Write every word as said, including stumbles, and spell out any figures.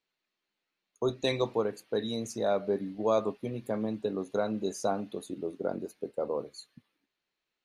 Hoy tengo por experiencia averiguado que únicamente los grandes santos y los grandes pecadores